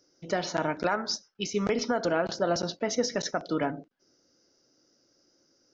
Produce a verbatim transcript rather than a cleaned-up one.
mitjançar reclams i cimells naturals de les espècies que es capturen.